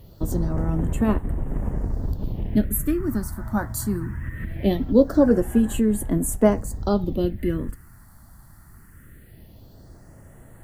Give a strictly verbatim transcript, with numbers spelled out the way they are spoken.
miles an hour on the track. Now stay with us for part two, and we'll cover the features and specs of the Bug build.